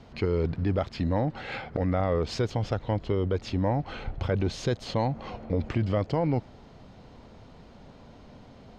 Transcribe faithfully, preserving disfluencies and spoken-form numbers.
des bâtiments. On a sept cent cinquante bâtiments, près de sept cents ont plus de vingt ans. Donc